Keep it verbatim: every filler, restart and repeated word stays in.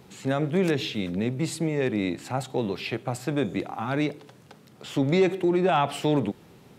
სინამდვილეში ნებისმიერი სასკოლო შეფასებები არის სუბიექტური და აბსურდული.